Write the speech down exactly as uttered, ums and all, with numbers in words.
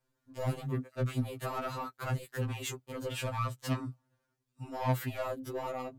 बॉलीवुड अभिनेतारः कार्यक्रमेषु प्रदर्शनार्थं माफिया द्वारा